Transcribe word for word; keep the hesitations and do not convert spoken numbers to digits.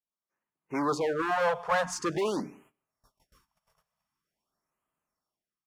He was a royal prince to be.